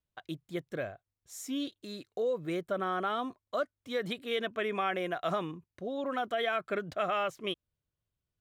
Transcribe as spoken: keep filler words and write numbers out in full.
इत्यत्र C E ओ वेतनानाम् अत्यधिकेन परिमाणेन अहं पूर्णतया क्रुद्धः अस्मि।